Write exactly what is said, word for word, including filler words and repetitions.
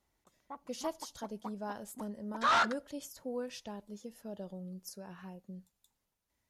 Geschäftsstrategie war es dann immer, möglichst hohe staatliche Förderungen zu erhalten.